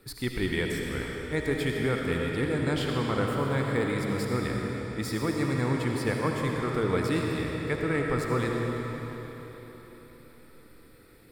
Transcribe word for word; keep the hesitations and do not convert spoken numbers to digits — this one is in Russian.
Ски приветствую! Это четвертая неделя нашего марафона «Харизма с нуля». И сегодня мы научимся очень крутой лазейке, которая позволит